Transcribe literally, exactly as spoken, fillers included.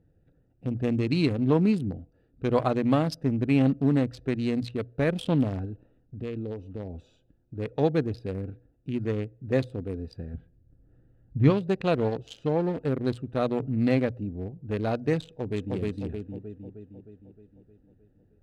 entenderían lo mismo, pero además tendrían una experiencia personal de los dos, de obedecer y de desobedecer. Dios declaró solo el resultado negativo de la desobediencia.